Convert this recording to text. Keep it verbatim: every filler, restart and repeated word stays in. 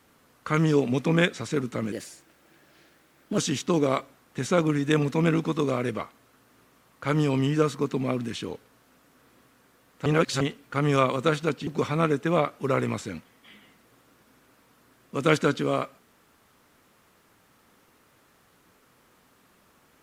神を求めさせるためです。もし人が手探りで求めることがあれば、神を見出すこともあるでしょう。谷垣さんに神は私たちよく離れてはおられません。私たちは